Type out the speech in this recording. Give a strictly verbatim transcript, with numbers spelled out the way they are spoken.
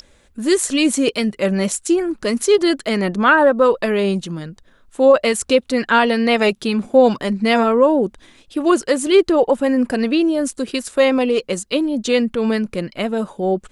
This Lizzie and Ernestine considered an admirable arrangement, for as Captain Allen never came home and never wrote, he was as little of an inconvenience to his family as any gentleman can ever hope